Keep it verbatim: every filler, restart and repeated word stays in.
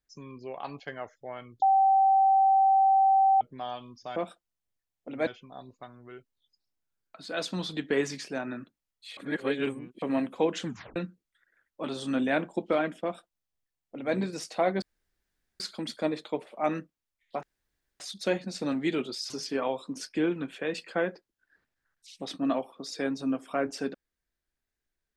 so Anfängerfreund mit Malen zeigen, wenn man schon anfangen will. Also erstmal musst du die Basics lernen. Ich würde mhm. mal einen Coach empfehlen oder so eine Lerngruppe einfach. Und am Ende des Tages kommt es gar nicht drauf an, was du zeichnest, sondern wie du das. Das ist ja auch ein Skill, eine Fähigkeit, was man auch sehr in seiner Freizeit